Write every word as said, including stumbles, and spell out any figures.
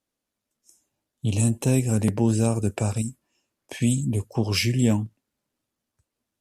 Il intègre les Beaux-Arts de Paris puis le Cours Julian.